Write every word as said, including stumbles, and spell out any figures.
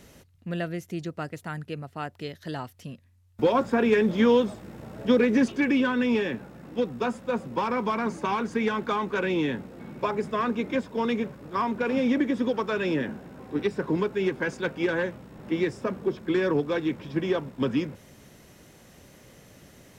मुलविस थी जो पाकिस्तान के मफाद के खिलाफ थीं। बहुत सारी एनजीओज जो रजिस्टर्ड यहाँ नहीं है, वो दस दस बारह बारह साल से यहाँ काम कर रही हैं। पाकिस्तान के किस कोने के काम कर रही हैं ये भी किसी को पता नहीं है। तो इस हुकूमत ने ये फैसला किया है कि ये सब कुछ क्लियर होगा, ये खिचड़ी अब मजीद